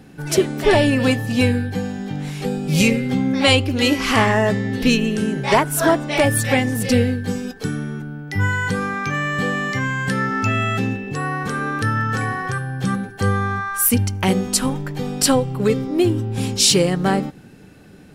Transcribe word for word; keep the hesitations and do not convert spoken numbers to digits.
to play with you. You make me happy, that's what best friends do. Sit and talk, talk with me, share my